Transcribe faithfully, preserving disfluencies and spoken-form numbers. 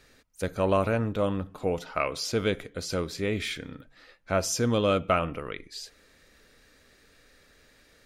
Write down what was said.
The Clarendon Courthouse Civic Association has similar boundaries.